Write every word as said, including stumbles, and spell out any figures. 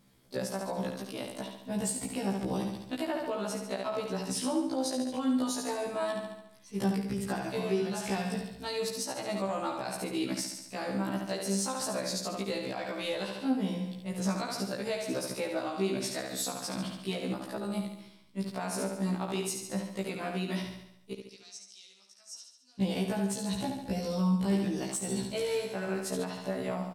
sitä kohdettakin. Että... No entä sitten kevätpuolella? No kevätpuolella sitten apit lähtis Lontooseen, Lontoossa käymään. Siitä onkin pitkä aika, kun viimeksi käyty. No justissa ennen koronaa päästiin viimeksi käymään. Että itse asiassa Saksan reissusta on pidempi aika vielä. No niin. Että se on kaksituhattayhdeksäntoista keväällä on viimeksi käyty Saksan kielimatkalla, niin nyt pääsevät meidän apit sitten tekemään viime ensimmäisen kielimatkansa. Niin ei tarvitse lähteä Pelloon tai Ylläkselle. Ei tarvitse lähteä, joo.